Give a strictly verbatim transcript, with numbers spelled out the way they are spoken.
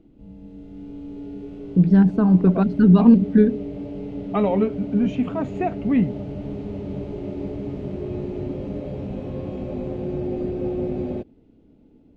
Ou bien ça, on peut pas le savoir non plus. Alors, le, le chiffrage, certes, oui.